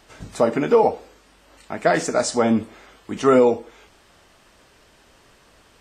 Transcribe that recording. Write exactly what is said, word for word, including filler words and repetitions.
to open a door. Okay, so that's when we drill